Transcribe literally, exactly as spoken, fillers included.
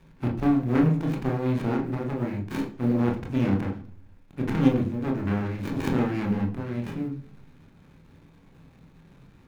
He told one of the stories out near the lake and left the other. The told another story of Operation